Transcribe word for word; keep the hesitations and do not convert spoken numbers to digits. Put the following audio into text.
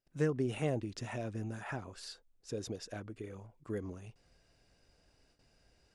"They'll be handy to have in the house," says Miss Abigail grimly.